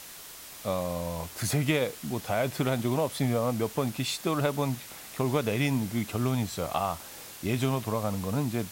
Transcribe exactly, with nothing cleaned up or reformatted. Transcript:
어, 두세 개 뭐 다이어트를 한 적은 없습니다만 몇 번 이렇게 시도를 해본 결과 내린 그 결론이 있어요. 아, 예전으로 돌아가는 거는 이제